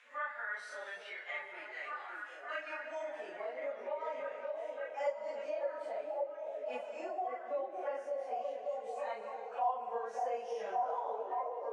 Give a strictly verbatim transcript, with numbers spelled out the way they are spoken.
Rehearsal into your everyday life. When you're walking, when you're driving, at the dinner table. If you want to build presentation through saying conversation,